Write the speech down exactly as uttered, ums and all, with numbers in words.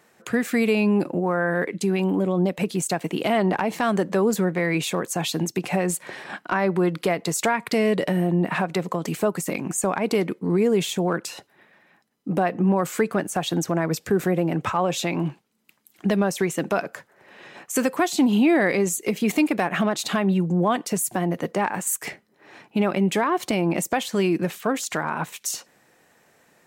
proofreading or doing little nitpicky stuff at the end, I found that those were very short sessions because I would get distracted and have difficulty focusing. So I did really short, but more frequent sessions when I was proofreading and polishing the most recent book. So the question here is, if you think about how much time you want to spend at the desk, you know, in drafting, especially the first draft,